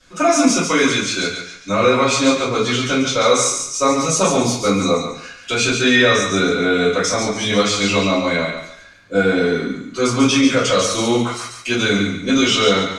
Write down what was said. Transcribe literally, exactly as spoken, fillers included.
to razem sobie pojedziecie. No ale właśnie o to chodzi, że ten czas sam ze sobą spędzam. W czasie tej jazdy, tak samo później właśnie żona moja. To jest godzinka czasu, kiedy nie dość, że